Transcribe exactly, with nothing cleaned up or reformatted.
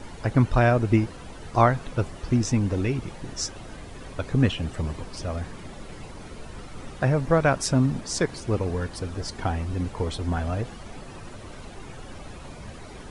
I compiled The Art of Pleasing the Ladies, a commission from a bookseller. I have brought out some six little works of this kind in the course of my life.